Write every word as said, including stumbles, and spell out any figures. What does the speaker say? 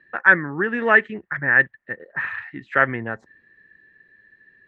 I'm really liking. I mean, I, he's driving me nuts.